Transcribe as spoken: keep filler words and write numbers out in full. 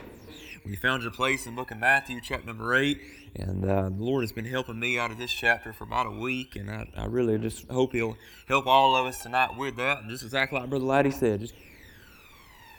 We found your place in the book of Matthew, chapter number eight, and uh, the Lord has been helping me out of this chapter for about a week, and I, I really just hope He'll help all of us tonight with that. And just exactly like Brother Laddie said, just